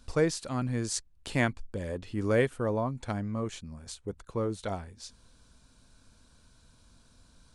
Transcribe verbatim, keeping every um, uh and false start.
Placed on his camp bed, he lay for a long time motionless, with closed eyes.